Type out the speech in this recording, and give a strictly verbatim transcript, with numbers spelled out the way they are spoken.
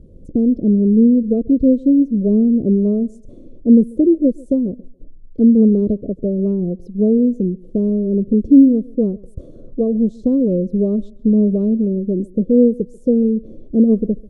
spent and renewed, reputations won and lost, and the city herself, emblematic of their lives, rose and fell in a continual flux, while her shallows washed more widely against the hills of Surrey and over the